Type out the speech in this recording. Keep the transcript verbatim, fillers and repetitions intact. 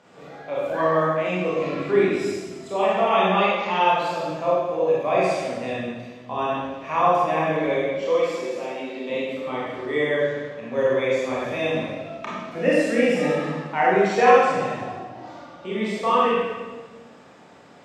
a former Anglican priest. So I thought I might have some helpful advice from him on how to navigate choices I need to make for my career and where to raise my family. For this reason, I reached out to him. He responded